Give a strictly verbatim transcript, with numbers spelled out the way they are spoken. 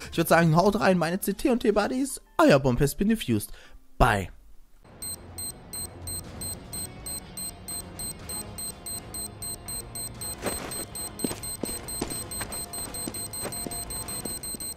Ich würde sagen, haut rein, meine C T und T-Buddies. Euer Bomb has been defused. Bye.